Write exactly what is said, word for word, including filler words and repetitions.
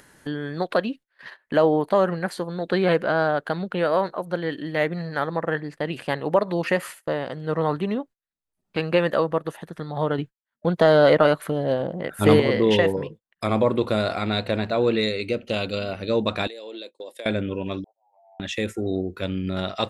النقطة دي. لو طور من نفسه في النقطة دي هيبقى كان ممكن يبقى من أفضل اللاعبين على مر التاريخ يعني. وبرضه شايف آه، إن رونالدينيو كان جامد قوي برضه في حتة المهارة دي. وأنت إيه رأيك في في انا برضو شايف مين؟ انا برضو ك... انا كانت اول اجابتي هج- هجاوبك عليها، اقول لك هو فعلا رونالدو. انا شايفه كان